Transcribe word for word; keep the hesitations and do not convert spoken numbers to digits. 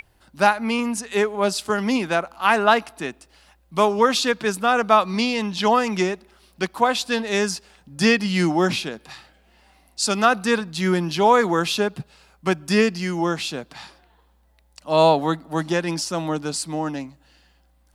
that means it was for me, that I liked it. But worship is not about me enjoying it. The question is, did you worship? So not did you enjoy worship, but did you worship? Oh, we're, we're getting somewhere this morning.